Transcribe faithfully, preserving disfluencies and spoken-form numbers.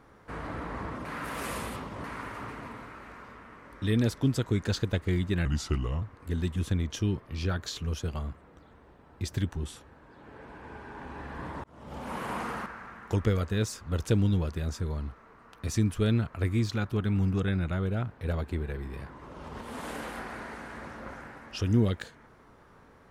Lehen hezkuntzako ikasketak egiten ari zela, gelditu zen itxu Jacques Losega, istripuz. Kolpe batez, bertze mundu batean zegoen. Ezin zuen argislatuaren munduaren arabera erabaki bere bidea. Soinuak